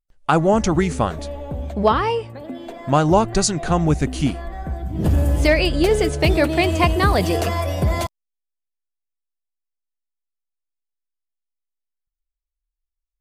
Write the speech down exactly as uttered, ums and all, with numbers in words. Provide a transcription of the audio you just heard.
I want a refund. Why? My lock doesn't come with a key. Sir, it uses fingerprint technology.